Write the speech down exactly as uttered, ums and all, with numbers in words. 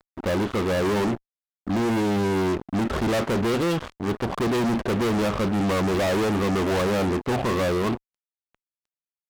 תהליך הרעיון מתחילת הדרך, ותוך כדי מתקדם יחד עם המראיין והמרואיין לתוך הרעיון.